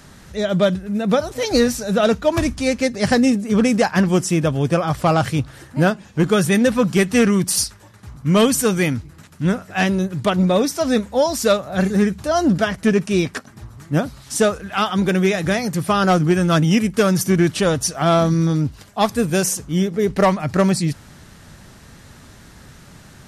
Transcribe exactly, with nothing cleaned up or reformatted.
Ja, but but the thing is, hulle kom met die cake het, ek gaan nie, ek wil nie die antwoord sê dat word hulle afvallig, no? Because then they forget the roots, most of them, no? And but most of them also return back to the cake, no? So I'm going to be going to find out whether or not he returns to the church. Um, after this, he, he prom- I promise you.